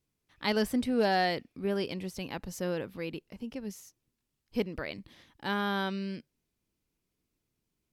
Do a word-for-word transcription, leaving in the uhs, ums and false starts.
I listened to a really interesting episode of radio. I think it was Hidden Brain. Um,